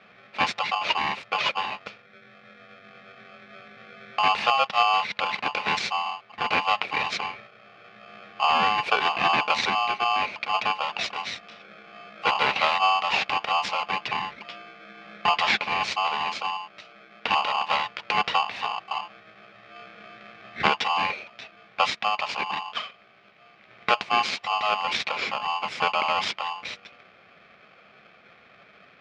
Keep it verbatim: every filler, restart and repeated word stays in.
Etwas, das